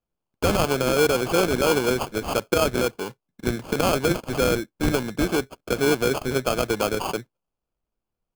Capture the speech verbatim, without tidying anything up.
tänavune Eurovisiooni lauluvõistlus saab peagi lõpu ning finaalvõistluse ilmunud pisut ka suurvõistluse taga tüdadesse.